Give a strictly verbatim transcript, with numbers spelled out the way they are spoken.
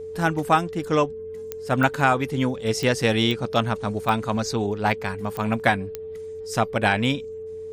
ท่านผู้ฟังที่เคารพสำนักข่าววิทยุเอเชียเสรีขอต้อนรับท่านผู้ฟังเข้ามาสู่รายการมาฟังนํากันสัปดาห์นี้